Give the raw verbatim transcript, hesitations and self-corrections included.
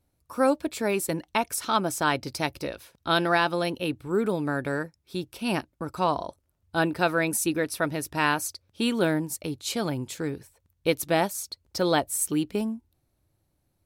Crowe portrays an ex-homicide detective, unraveling a brutal murder he can't recall. Uncovering secrets from his past, he learns a chilling truth. It's best to let sleeping